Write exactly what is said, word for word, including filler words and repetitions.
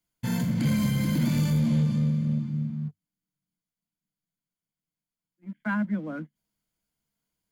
Fabulous.